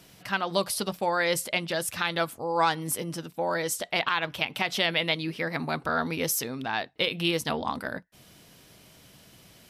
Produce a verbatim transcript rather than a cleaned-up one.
kind of looks to the forest and just kind of runs into the forest. Adam can't catch him, and then you hear him whimper, and we assume that Iggy is no longer.